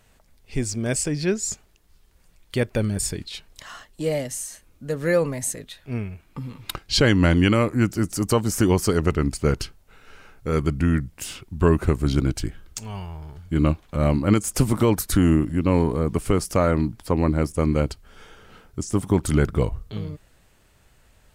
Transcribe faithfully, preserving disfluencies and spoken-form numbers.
his messages get the message. Yes, the real message. Mm. Mm-hmm. Shame, man. You know, it's it's, it's obviously also evident that uh, the dude broke her virginity. Oh. You know, um, and it's difficult to, you know, uh, the first time someone has done that, it's difficult to let go. Mm.